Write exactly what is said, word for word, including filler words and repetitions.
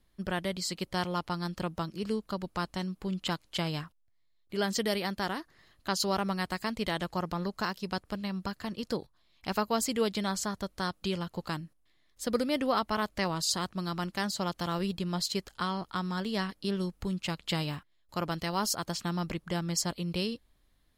berada di sekitar lapangan terbang Ilu, Kabupaten Puncak Jaya. Dilansir dari Antara, Kasuara mengatakan tidak ada korban luka akibat penembakan itu. Evakuasi dua jenazah tetap dilakukan. Sebelumnya dua aparat tewas saat mengamankan sholat tarawih di Masjid Al-Amaliyah Ilu, Puncak Jaya. Korban tewas atas nama Bribda Mesar Indey